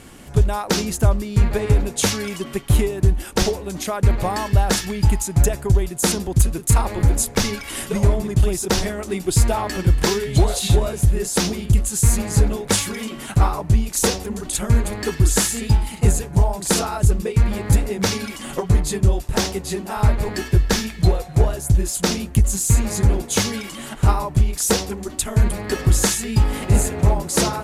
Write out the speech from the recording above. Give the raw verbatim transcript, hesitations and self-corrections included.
But not least, I'm eBaying the tree that the kid in Portland tried to bomb last week. It's a decorated symbol to the top of its peak, the only place apparently we're stopping to breathe. What was this week? It's a seasonal treat. I'll be accepting returns with the receipt. Is it wrong size and maybe it didn't meet original packaging? I go with the beat. What was this week? It's a seasonal treat. I'll be accepting returns with the receipt. Is it wrong size?